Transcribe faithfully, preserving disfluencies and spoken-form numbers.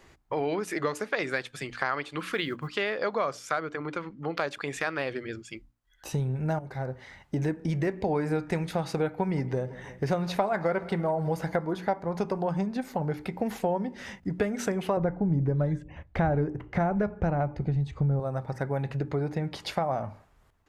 Ou igual você fez, né? Tipo assim, ficar realmente no frio. Porque eu gosto, sabe? Eu tenho muita vontade de conhecer a neve mesmo, assim. Sim, não, cara. E, de- e depois eu tenho que te falar sobre a comida. Eu só não te falo agora porque meu almoço acabou de ficar pronto, eu tô morrendo de fome. Eu fiquei com fome e pensei em falar da comida, mas, cara, cada prato que a gente comeu lá na Patagônia que depois eu tenho que te falar.